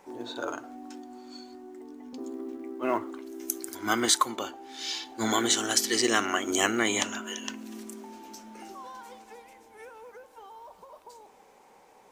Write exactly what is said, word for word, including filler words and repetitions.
Ya saben. Bueno, no mames, compa. No mames, son las tres de la mañana y a la verga.